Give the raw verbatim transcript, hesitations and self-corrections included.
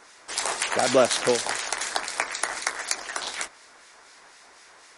God bless, Cole.